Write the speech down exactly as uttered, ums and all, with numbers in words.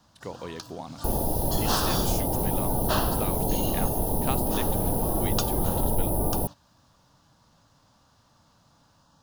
og Erik Bo Andersen. De resterende syv spillere i startopstillingen er Carsten Lecton og enogtyve landsholdsspillere.